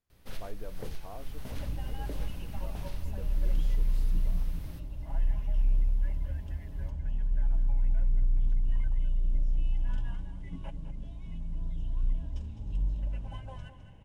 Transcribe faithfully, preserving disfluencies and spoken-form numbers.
bei der Montage von einem der Blitzschutz zu beachten.